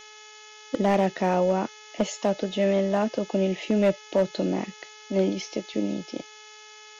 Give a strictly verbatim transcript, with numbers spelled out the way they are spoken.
L'Arakawa è stato gemellato con il fiume Potomac negli Stati Uniti.